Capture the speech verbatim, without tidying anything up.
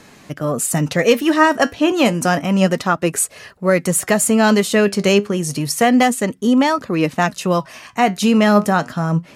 Center. If you have opinions on any of the topics we're discussing on the show today, please do send us an email, koreafactual at gmail dot com.